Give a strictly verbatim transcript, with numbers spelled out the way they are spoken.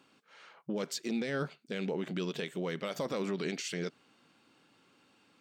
what's in there and what we can be able to take away. But I thought that was really interesting. That